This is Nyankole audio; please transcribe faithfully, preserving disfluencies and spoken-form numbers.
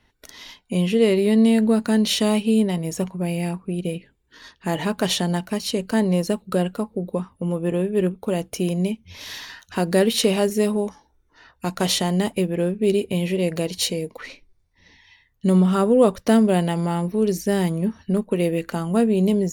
Enjura eriyo negwa kandi shaaha ina neeza kuba yahwireyo. Hariho akashana kakye kandi neeza kugaruka kugwa omu biro bibiri bikuratiine hagaruke hazeho akashana ebiro bibiri enjura egaruke egwe. Nimuhaburwa kutambura na manvuuri zaanyu n'okureebeka ngu abaine emize